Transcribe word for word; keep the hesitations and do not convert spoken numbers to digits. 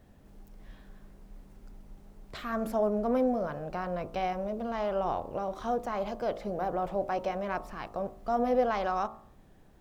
ไทม์โซนก็ไม่เหมือนกันนะแกไม่เป็นไรหรอกเราเข้าใจถ้าเกิดถึงแบบเราโทรไปแกไม่รับสายก็ก็ไม่เป็นไรหรอก